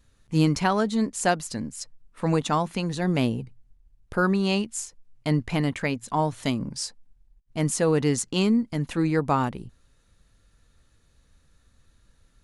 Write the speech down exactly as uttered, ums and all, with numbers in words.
The intelligent substance from which all things are made permeates and penetrates all things, and so it is in and through your body.